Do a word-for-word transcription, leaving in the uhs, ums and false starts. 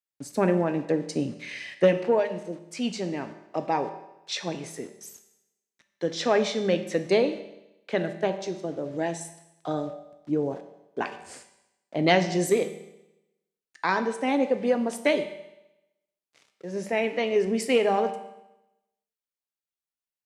twenty-one and thirteen. The importance of teaching them about choices. The choice you make today can affect you for the rest of your life. And that's just it. I understand it could be a mistake. It's the same thing as we see it all the time.